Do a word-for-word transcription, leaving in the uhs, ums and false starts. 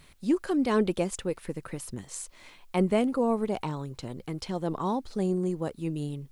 You come down to Guestwick for the Christmas, and then go over to Allington and tell them all plainly what you mean.